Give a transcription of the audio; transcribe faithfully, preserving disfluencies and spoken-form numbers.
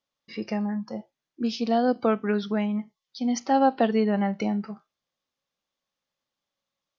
pacíficamente, vigilado por Bruce Wayne, quien estaba perdido en el tiempo.